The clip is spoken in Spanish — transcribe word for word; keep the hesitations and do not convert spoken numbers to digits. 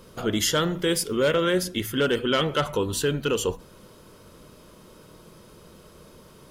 brillantes, verdes y flores blancas con centros oscuros.